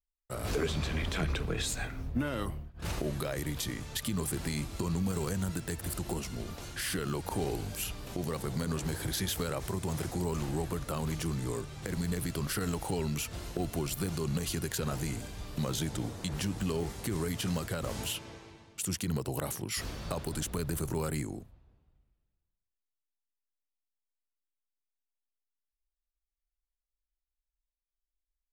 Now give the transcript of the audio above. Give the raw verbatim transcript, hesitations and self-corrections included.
There isn't any time to waste then. No. Ο Γκάι Ρίτσι σκηνοθετεί το νούμερο ένα detective του κόσμου, Sherlock Holmes. Ο βραβευμένος με χρυσή σφαίρα πρώτου ανδρικού ρόλου Robert Downey τζούνιορ ερμηνεύει τον Sherlock Holmes όπως δεν τον έχετε ξαναδεί. Μαζί του η Jude Law και Rachel McAdams. Στους κινηματογράφους από τις πέντε Φεβρουαρίου.